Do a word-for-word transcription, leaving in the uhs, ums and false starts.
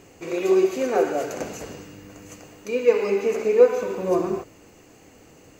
Или уйти назад, или уйти вперед с уклоном.